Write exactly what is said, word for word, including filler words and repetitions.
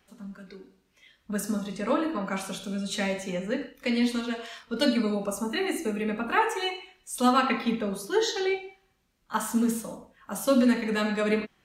в этом году. Вы смотрите ролик, вам кажется, что вы изучаете язык, конечно же. В итоге вы его посмотрели, свое время потратили, слова какие-то услышали, а смысл? Особенно, когда мы говорим